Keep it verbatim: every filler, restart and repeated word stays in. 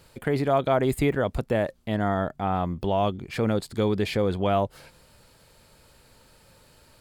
Crazy Dog Audio Theater. I'll put that in our um, blog show notes to go with the show as well.